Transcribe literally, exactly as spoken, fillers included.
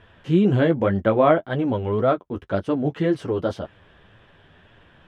ही न्हंय बंटवाळ आनी मंगळूराक उदकाचो मुखेल स्रोत आसा.